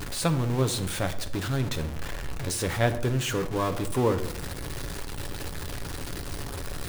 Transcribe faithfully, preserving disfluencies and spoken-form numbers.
Someone was in fact behind him, as there had been a short while before.